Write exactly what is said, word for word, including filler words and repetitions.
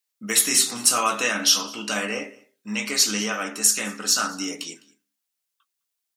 Beste hizkuntza batean sortuta ere, nekez lehia gaitezke enpresa handiekin.